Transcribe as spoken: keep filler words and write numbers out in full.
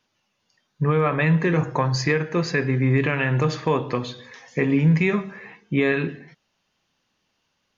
Nuevamente los conciertos se dividieron en dos fotos: el indio y el